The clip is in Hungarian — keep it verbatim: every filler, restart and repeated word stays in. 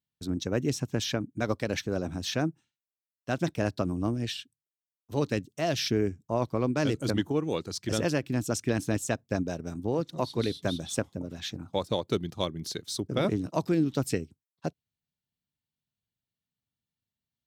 mint a vegyészethez sem, meg a kereskedelemhez sem. Tehát meg kellett tanulnom, és volt egy első alkalom, beléptem. Ez, ez mikor volt? Ez, kilenc... ez ezerkilencszázkilencvenegy szeptemberben volt, az akkor léptem be, szeptember elsején. Ha, ha, több mint harminc év, szuper. Akkor indult a cég. Hát